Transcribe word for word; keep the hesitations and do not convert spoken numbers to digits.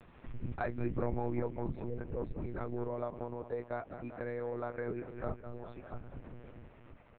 Allí promovió conciertos, inauguró la fonoteca y creó la revista Música.